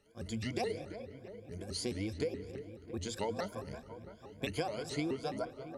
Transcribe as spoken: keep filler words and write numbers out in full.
unto Judea, into the city of David, which is called Bethlehem, because he was of the